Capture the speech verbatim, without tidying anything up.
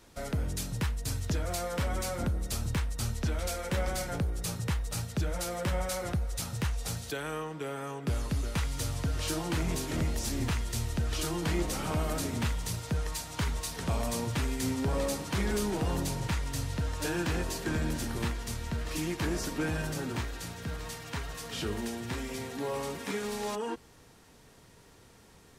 Down, down, down, down. Show me easy, show me party. I'll be what you want, and it's physical. Keep it subliminal. Show me what you want.